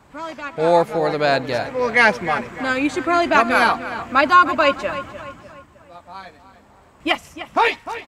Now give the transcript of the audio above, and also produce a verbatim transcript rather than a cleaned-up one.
Probably back or out. for the bad guy. A little gas money. No, you should probably back out. out. My dog will bite you. Yes. Yes. Hey! Hey!